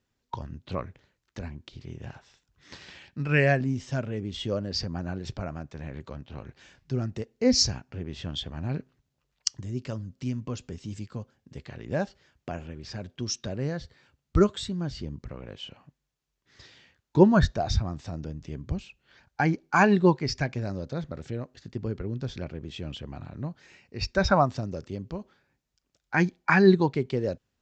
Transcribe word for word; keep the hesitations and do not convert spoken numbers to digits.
control, tranquilidad. Realiza revisiones semanales para mantener el control. Durante esa revisión semanal, dedica un tiempo específico de calidad para revisar tus tareas próximas y en progreso. ¿Cómo estás avanzando en tiempos? ¿Hay algo que está quedando atrás? Me refiero a este tipo de preguntas en la revisión semanal, ¿no? ¿Estás avanzando a tiempo? ¿Hay algo que quede atrás?